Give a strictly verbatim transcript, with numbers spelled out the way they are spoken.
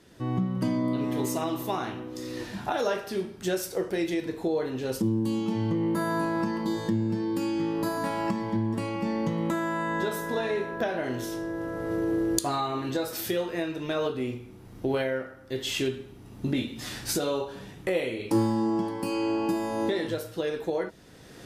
and it will sound fine. I like to just arpeggiate the chord and just just play patterns um, and just fill in the melody where it should be. So A. Okay, just play the chord.